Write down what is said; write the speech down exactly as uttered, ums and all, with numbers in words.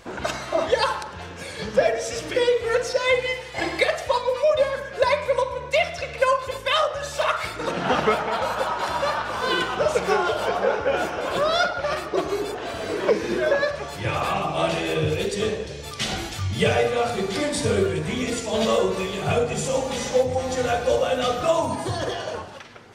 Oh ja, tijdens de spreekwoord zei hij, de kut van mijn moeder lijkt wel op een dichtgeknoopte vuilniszak. Ja, maar uh, weet je, jij draagt de kunstheuvel, die is van lood en je huid is zo geschoppeld, je lijkt al bijna dood.